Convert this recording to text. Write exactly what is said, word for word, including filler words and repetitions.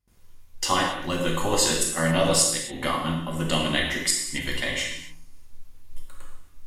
Tight leather corsets are another staple garment of the dominatrix signification.